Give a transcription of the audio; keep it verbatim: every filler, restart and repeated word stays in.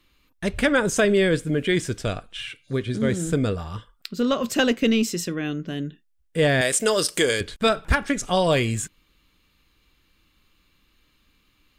It came out the same year as the Medusa Touch, which is very mm. similar. There's a lot of telekinesis around then. Yeah, it's not as good. But Patrick's eyes...